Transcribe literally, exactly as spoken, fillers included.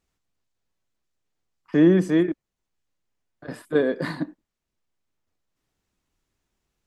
Sí, sí, este,